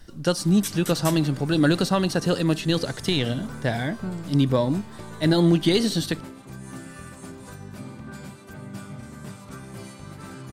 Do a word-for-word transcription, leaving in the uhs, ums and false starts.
Dat is niet Lucas Hamming zijn probleem. Maar Lucas Hamming staat heel emotioneel te acteren daar, hmm. in die boom. En dan moet Jezus een stuk...